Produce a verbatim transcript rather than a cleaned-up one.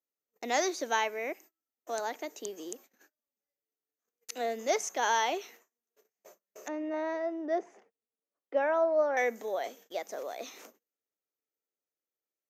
Another survivor. Oh, I like that T V. And this guy. And then this girl or boy. Yeah, it's a boy.